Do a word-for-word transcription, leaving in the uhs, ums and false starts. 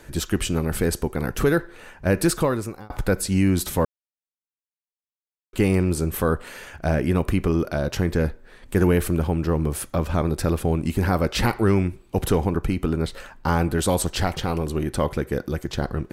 description on our Facebook and our Twitter. Uh, Discord is an app that's used for games and for uh, you know people uh, trying to get away from the humdrum of, of having a telephone. You can have a chat room up to one hundred people in it, and there's also chat channels where you talk like a like a chat room.